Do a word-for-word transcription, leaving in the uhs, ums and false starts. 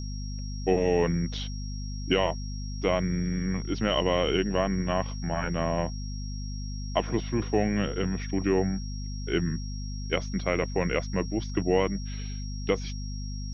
Und ja, dann ist mir aber irgendwann nach meiner Abschlussprüfung im Studium im ersten Teil davon erstmal bewusst geworden, dass ich